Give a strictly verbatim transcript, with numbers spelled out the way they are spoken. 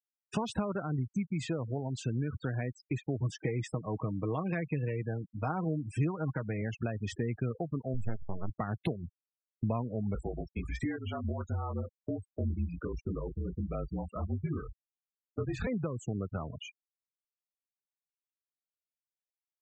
Vasthouden aan die typische Hollandse nuchterheid is volgens Kees dan ook een belangrijke reden waarom veel M K B'ers blijven steken op een omzet van een paar ton. Bang om bijvoorbeeld investeerders aan boord te halen of om risico's te lopen met een buitenlands avontuur. Dat is geen doodzonde trouwens.